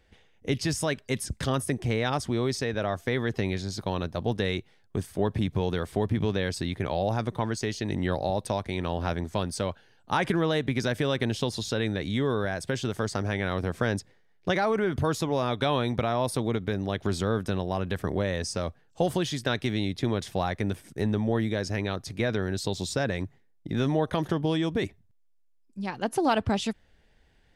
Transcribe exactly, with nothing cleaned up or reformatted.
It's just like, it's constant chaos. We always say that our favorite thing is just to go on a double date with four people. There are four people there, so you can all have a conversation and you're all talking and all having fun. So I can relate because I feel like in a social setting that you were at, especially the first time hanging out with our friends, like I would have been personable and outgoing, but I also would have been like reserved in a lot of different ways. So hopefully she's not giving you too much flack. And the, and the more you guys hang out together in a social setting, the more comfortable you'll be. Yeah, that's a lot of pressure.